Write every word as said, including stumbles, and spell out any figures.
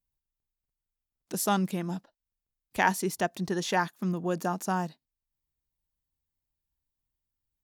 The sun came up. Cassie stepped into the shack from the woods outside.